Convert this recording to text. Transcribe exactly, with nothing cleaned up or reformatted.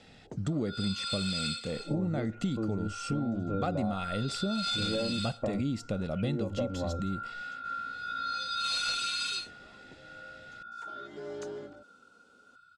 due principalmente, un articolo su Buddy Miles, il batterista della Band of Gypsys di